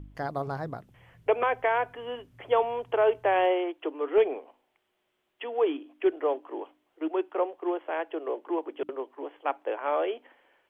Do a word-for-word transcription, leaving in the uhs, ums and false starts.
ការដល់ណាហើយបាទដំណើរការគឺខ្ញុំត្រូវតែជំរុញជួយជនរងគ្រោះឬមួយក្រុមគ្រួសារជនរងគ្រោះបើជនរងគ្រោះស្លាប់ទៅហើយ